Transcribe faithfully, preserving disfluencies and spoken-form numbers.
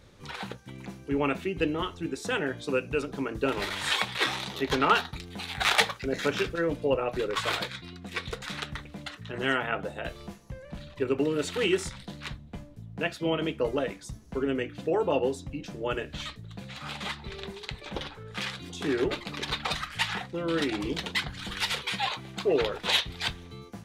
We want to feed the knot through the center so that it doesn't come undone on us. Take the knot, and then push it through and pull it out the other side. And there I have the head. Give the balloon a squeeze. Next, we want to make the legs. We're going to make four bubbles, each one inch. Two, three, four.